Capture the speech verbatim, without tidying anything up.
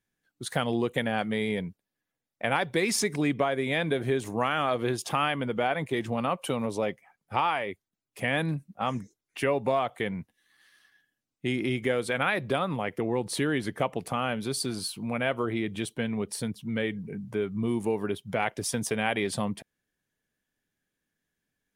was kind of looking at me. And and I basically, by the end of his round, of his time in the batting cage, went up to him and was like, "Hi, Ken, I'm Joe Buck." And he he goes, and I had done like the World Series a couple times. This is whenever he had just been with, since made the move over to back to Cincinnati, his hometown.